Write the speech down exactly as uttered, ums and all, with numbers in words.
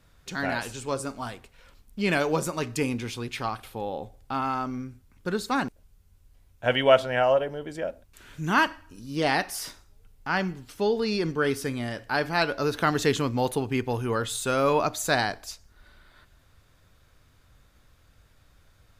turnout. It just wasn't like, you know, it wasn't like dangerously chock full. Um, but it was fun. Have you watched any holiday movies yet? Not yet. I'm fully embracing it. I've had this conversation with multiple people who are so upset